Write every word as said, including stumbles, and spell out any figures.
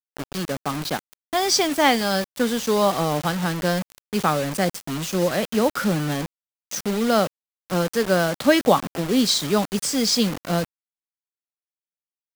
鼓励的方向。但是现在呢，就是说，呃，环团跟立法委员在提说，哎，有可能除了呃这个推广鼓励使用一次性呃